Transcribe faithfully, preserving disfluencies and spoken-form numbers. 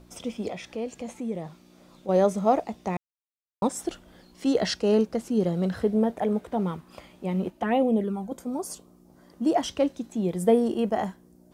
مصر في أشكال كثيرة، ويظهر التعاون في مصر في أشكال كثيرة من خدمة المجتمع. يعني التعاون اللي موجود في مصر ليه أشكال كتير. زي إيه بقى؟